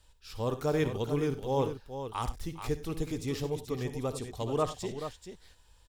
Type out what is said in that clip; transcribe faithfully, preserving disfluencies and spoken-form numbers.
সরকারের বদলের পর আর্থিক ক্ষেত্র থেকে যে সমস্ত নেতিবাচক খবর আসছে